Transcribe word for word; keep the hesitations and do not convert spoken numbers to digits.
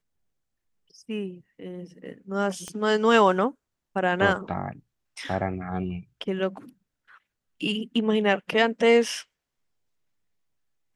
Sí, es- es- no es, no es nuevo, ¿no? Para nada. Total, para nada. No. Qué loco. Y imaginar que antes